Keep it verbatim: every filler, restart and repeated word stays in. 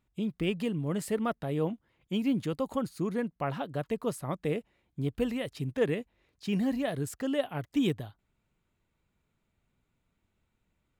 ᱤᱧ ᱯᱮᱜᱮᱞ ᱢᱚᱬᱮ ᱥᱮᱨᱢᱟ ᱛᱟᱭᱚᱢ ᱤᱧᱨᱮᱱ ᱡᱚᱛᱚᱠᱷᱚᱱ ᱥᱩᱨ ᱨᱮᱱ ᱯᱟᱲᱦᱟᱜ ᱜᱟᱛᱮ ᱠᱚ ᱥᱟᱶᱛᱮ ᱧᱮᱯᱮᱞ ᱨᱮᱭᱟᱜ ᱪᱤᱱᱛᱟᱹ ᱨᱮ ᱪᱤᱱᱦᱟᱹ ᱨᱮᱭᱟᱜ ᱨᱟᱹᱥᱠᱟᱹ ᱞᱮ ᱟᱹᱲᱛᱤᱭᱮᱫᱟ ᱾